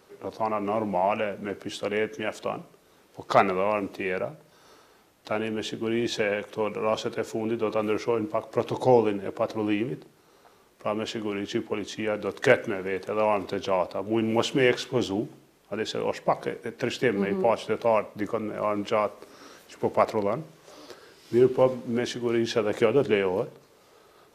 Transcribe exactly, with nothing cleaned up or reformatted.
Sådana normale med pistolet میافتن på Kanada orienterar. Tani me siguri se këto rastet e fundit do ta ndryshojnë pak protokollin e patrullimit. Pra me siguri që policia do të ketë me vetë edhe armë të gjata, mujnë mos me ekspozu, adhe se është pak e trishtim me i pa qytetarët dikon me armë gjatë që po patrullon. Mirë po me siguri se edhe kjo do të lejohet.